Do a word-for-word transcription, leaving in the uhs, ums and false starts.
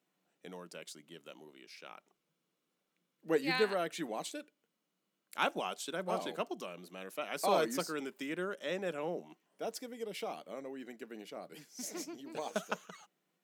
in order to actually give that movie a shot. Wait, yeah. You've never actually watched it? I've watched it. I've watched oh. it a couple times, as a matter of fact. I saw oh, that sucker s- in the theater and at home. That's giving it a shot. I don't know what you think giving a shot is. You watched it.